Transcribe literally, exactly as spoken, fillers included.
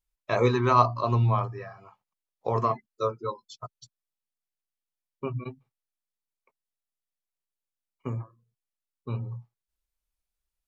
Yani öyle bir a- anım vardı yani. Oradan dört yol çıkar. Hı hı. Hı hı. Hı hı.